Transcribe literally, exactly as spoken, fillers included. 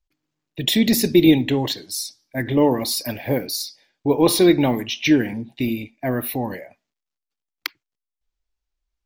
The two disobedient daughters, Aglaus and Hurs, were also acknowledged during the Arrephoria.